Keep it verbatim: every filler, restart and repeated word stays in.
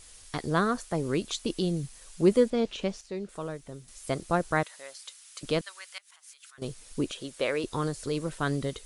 At last they reached the inn, whither their chests soon followed them, sent by Bradhurst, together with their passage money, which he very honestly refunded.